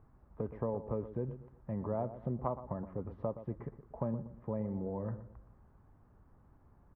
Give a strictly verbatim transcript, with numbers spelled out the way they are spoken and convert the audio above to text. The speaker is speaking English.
the troll posted, and grabbed some popcorn for the subsequent flame war.